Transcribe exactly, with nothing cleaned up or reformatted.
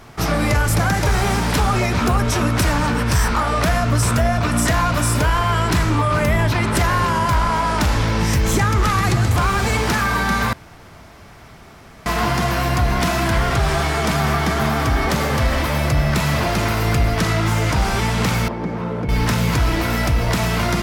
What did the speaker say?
Я знайду твої почуття, але без тебе ця весна не моє життя. Я маю два вікна.